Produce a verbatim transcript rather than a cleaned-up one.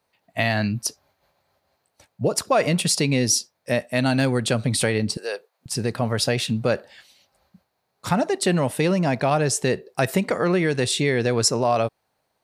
And what's quite interesting is, and I know we're jumping straight into the to the conversation, but kind of the general feeling I got is that I think earlier this year there was a lot of